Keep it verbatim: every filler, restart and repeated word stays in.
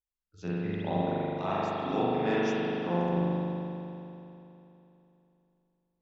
That it only applies to low-dimensional problems.